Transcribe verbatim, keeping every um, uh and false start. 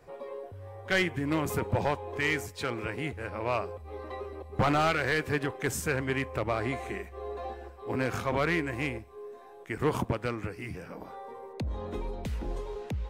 कई दिनों से बहुत तेज चल रही है हवा। बना रहे थे जो किस्से है मेरी तबाही के, उन्हें खबर ही नहीं कि रुख बदल रही है हवा।